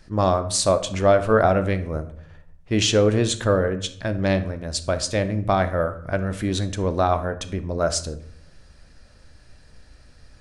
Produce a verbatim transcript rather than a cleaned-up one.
Moggs sought to drive her out of England. He showed his courage and manliness by standing by her and refusing to allow her to be molested.